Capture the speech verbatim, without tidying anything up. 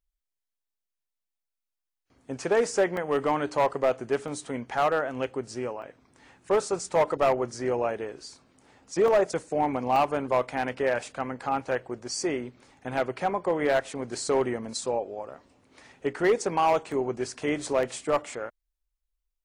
In today's segment, we're going to talk about the difference between powder and liquid zeolite. First, let's talk about what zeolite is. Zeolites are formed when lava and volcanic ash come in contact with the sea and have a chemical reaction with the sodium in salt water. It creates a molecule with this cage-like structure